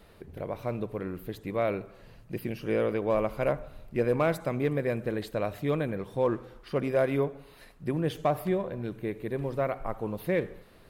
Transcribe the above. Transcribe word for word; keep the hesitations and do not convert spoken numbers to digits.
trabajando por el Festival de Cine Solidario de Guadalajara y además también mediante la instalación en el hall solidario de un espacio en el que queremos dar a conocer